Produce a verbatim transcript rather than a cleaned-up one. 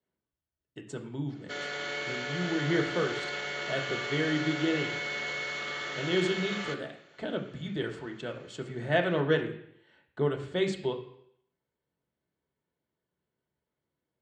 It's a movement. And you were here first at the very beginning. And there's a need for that. Kind of be there for each other. So if you haven't already, go to Facebook